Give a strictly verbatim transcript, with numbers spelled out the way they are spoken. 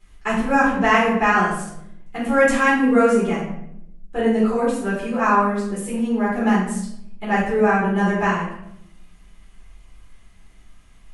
I threw out a bag of ballast, and for a time we rose again. But in the course of a few hours the sinking recommenced, and I threw out another bag.